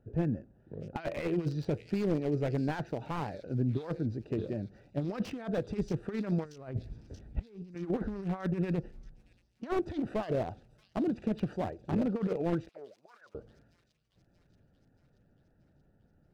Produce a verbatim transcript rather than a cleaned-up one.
dependent. Right. I, it was just a feeling. It was like a natural high of endorphins that kicked yeah. in. And once you have that taste of freedom where you're like, hey, you know, you're working really hard, da, da, da. You don't take a flight off. I'm going to catch a flight. I'm yeah. going to go to Orange County, whatever.